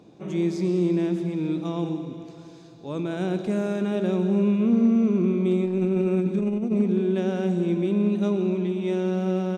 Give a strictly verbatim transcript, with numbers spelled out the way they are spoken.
معجزين في الأرض وما كان لهم من دون الله من أولياء